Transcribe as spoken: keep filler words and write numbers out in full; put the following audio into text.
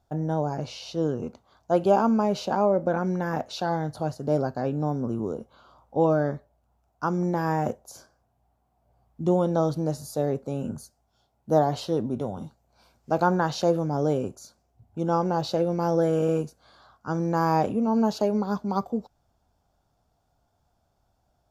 I know I should. Like, yeah, I might shower, but I'm not showering twice a day like I normally would. Or I'm not doing those necessary things that I should be doing. Like, I'm not shaving my legs. You know, I'm not shaving my legs. I'm not, you know, I'm not shaving my, my cuckoo.